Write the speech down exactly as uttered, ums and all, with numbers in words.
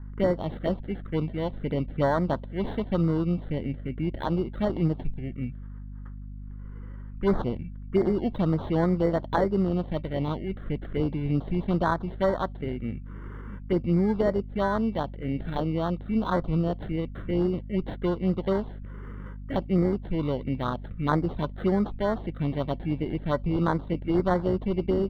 stellt als rechtlich grundlos für den Plan, das russische Vermögen für einen Kredit an die Ukraine zu buchen. Brüssel. Die E U-Kommission will das allgemeine Verbrenner-Utrittsregeln fünfunddreißig abwägen. Dit nu wird die Plan, dass in kein Jahr kein Auto mehr C O zwei Utstoßen groß, das nicht zulassen wird. Man die Fraktionsboss, die konservative E V P Manfred Weber will für die Bild,